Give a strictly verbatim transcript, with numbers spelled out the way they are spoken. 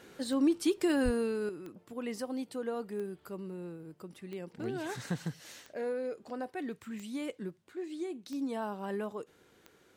Zoo mythique euh, pour les ornithologues euh, comme, euh, comme tu l'es un peu, oui. hein, euh, qu'on appelle le pluvier, le pluvier guignard. Alors,